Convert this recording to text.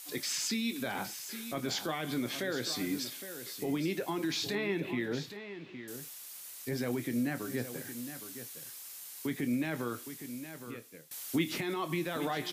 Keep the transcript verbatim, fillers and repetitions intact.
exceed that of the scribes and the Pharisees, what we need to understand here is that we could never get there. We could never, we could never get there. We cannot be that righteous.